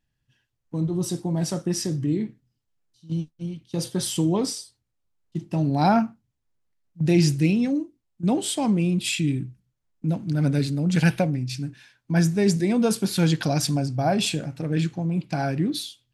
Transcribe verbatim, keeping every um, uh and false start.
quando você começa a perceber que, que as pessoas que estão lá desdenham não somente, não, na verdade não diretamente, né? Mas desdenham das pessoas de classe mais baixa através de comentários